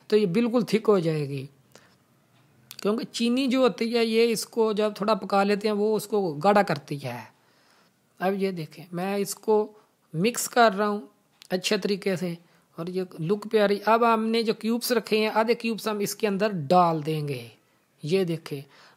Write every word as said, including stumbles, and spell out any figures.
तो ये बिल्कुल थिक हो जाएगी, क्योंकि चीनी जो होती है ये इसको जब थोड़ा पका लेते हैं वो उसको गाढ़ा करती है। अब ये देखें मैं इसको मिक्स कर रहा हूँ अच्छे तरीके से और ये लुक प्यारी। अब हमने जो क्यूब्स रखे हैं आधे क्यूब्स हम इसके अंदर डाल देंगे। ये देखें